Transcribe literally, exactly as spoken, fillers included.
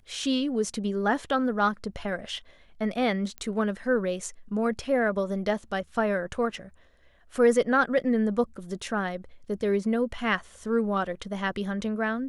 She was to be left on the rock to perish, an end to one of her race more terrible than death by fire or torture. For is it not written in the book of the tribe that there is no path through water to the happy hunting ground?